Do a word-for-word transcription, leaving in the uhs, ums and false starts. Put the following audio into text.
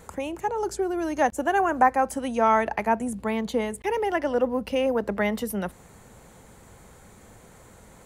cream kind of looks really, really good. So then I went back out to the yard. I got these branches. Kind of made like a little bouquet with the branches and the